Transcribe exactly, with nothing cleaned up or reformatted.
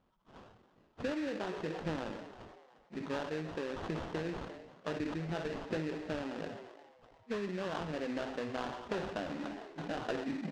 Tell me about your parents, your brothers or sisters, or did you have extended family? Well, you know, I had enough in my first family.